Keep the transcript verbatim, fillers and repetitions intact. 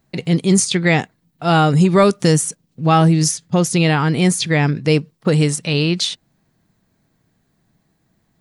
an Instagram. Uh, he wrote this while he was posting it on Instagram. They put his age.